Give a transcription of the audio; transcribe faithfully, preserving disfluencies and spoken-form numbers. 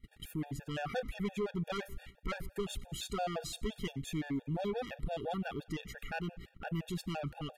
Amazingly. I hope you've enjoyed them both. Both gospel stars speaking to Norway in part one, that was Dietrich Haddon, and then just now in part